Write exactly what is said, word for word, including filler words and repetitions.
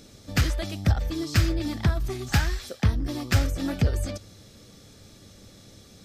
Just like a coffee machine in an outfit, uh, so I'm gonna go somewhere close to